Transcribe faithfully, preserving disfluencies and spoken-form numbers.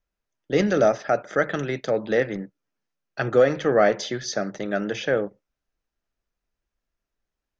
Lindelof had frequently told Levin, "I'm going to write you something on the show".